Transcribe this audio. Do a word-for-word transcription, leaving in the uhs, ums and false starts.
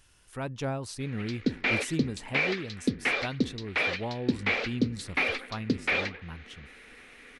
Fragile scenery would seem as heavy and substantial as the walls and beams of the finest old mansion.